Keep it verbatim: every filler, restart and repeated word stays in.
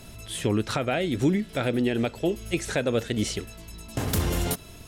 sur le travail voulu par Emmanuel Macron, extrait dans votre édition.